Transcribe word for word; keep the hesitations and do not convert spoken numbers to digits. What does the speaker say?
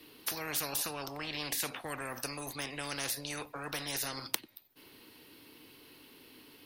Fleur is also a leading supporter of the movement known as New Urbanism.